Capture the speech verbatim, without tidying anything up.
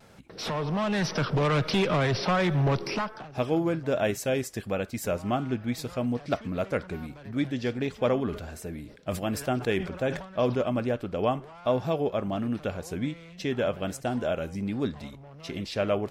سازمان استخباراتي آی اس آی مطلق هغه ول د آی اس آی استخباراتي سازمان له دوی څخه مطلق ملاتړ کوي. دوی د جګړې خورولو ته هڅوي، افغانستان ته پټګ او د عملیاتو دوام او هغو ارمانونو ته هڅوي چې د افغانستان د اراضي نیول دي چې ان شاء الله